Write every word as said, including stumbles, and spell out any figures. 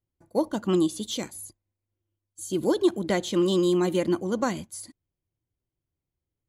как мне сейчас. Сегодня удача мне неимоверно улыбается.